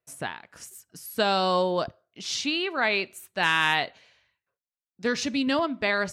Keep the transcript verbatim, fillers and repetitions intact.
sex. So she writes that there should be no embarrassment